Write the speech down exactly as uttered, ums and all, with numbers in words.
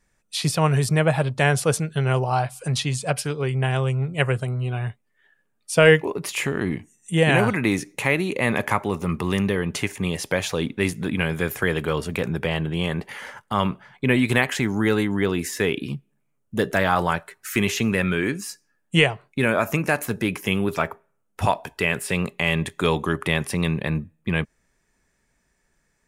she's someone who's never had a dance lesson in her life, and she's absolutely nailing everything, you know. So well, it's true. Yeah. You know what it is? Katie and a couple of them, Belinda and Tiffany especially, these, you know, the three of the girls who get in the band in the end, um, you know, you can actually really, really see that they are like finishing their moves. Yeah. You know, I think that's the big thing with like pop dancing and girl group dancing and, and you know,